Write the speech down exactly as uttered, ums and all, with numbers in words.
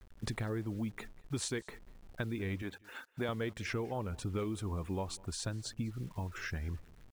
to carry the weak, the sick, and the aged. They are made to show honor to those who have lost the sense even of shame.